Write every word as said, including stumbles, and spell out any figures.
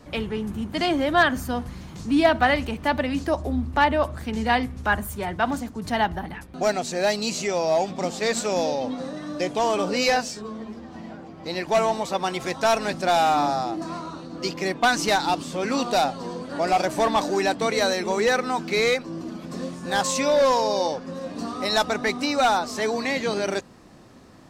el veintitrés de marzo, día para el que está previsto un paro general parcial. Vamos a escuchar a Abdala. Bueno, se da inicio a un proceso de todos los días en el cual vamos a manifestar nuestra discrepancia absoluta con la reforma jubilatoria del gobierno, que nació en la perspectiva, según ellos, de